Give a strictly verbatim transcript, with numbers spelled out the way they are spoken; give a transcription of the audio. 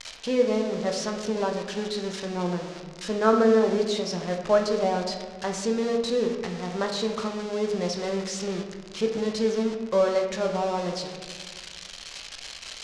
Here then we have something like a clue to the phenomenon. Phenomena which, as I have pointed out, are similar to and have much in common with mesmeric sleep, hypnotism or electrobiology.